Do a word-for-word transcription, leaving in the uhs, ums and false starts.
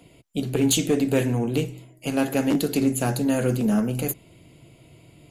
Il principio di Bernoulli è largamente utilizzato in aerodinamica e